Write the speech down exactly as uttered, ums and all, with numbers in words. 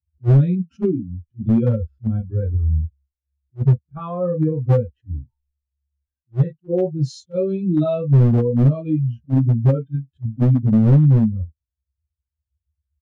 Remain true to the earth, my brethren, with the power of your virtue. Let your bestowing love and your knowledge be devoted to be the meaning of